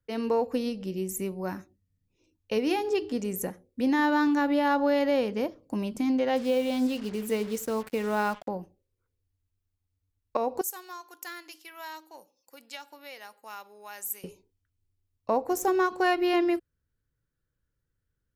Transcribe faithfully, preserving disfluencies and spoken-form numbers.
Esemba okuyigirizibwa. Ebyenjigiriza binaabanga bya bwereere ku mitendera gy'ebyenjigiriza egisookerwako. Okusoma okutandikirwako kujja kubeera kwa buwaze. Okusoma kw'ebyemikono